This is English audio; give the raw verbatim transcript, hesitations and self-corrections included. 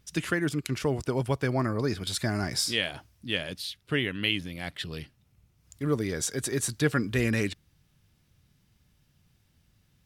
it's the creators in control of, the, of what they want to release, which is kind of nice. Yeah, yeah, it's pretty amazing, actually. It really is. It's it's a different day and age.